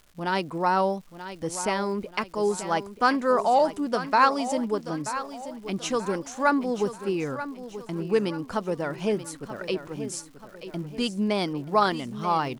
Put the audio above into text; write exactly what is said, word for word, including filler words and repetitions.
When I growl, the sound echoes like thunder all through the valleys and woodlands, and children tremble with fear, and women cover their heads with their aprons, and big men run and hide.